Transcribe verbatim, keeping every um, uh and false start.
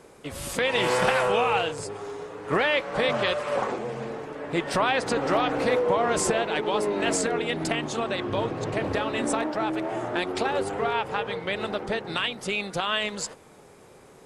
Finish that was Greg Pickett. He tries to drop kick Borisset. It wasn't necessarily intentional. They both came down inside traffic. And Klaus Graf, having been in the pit nineteen times,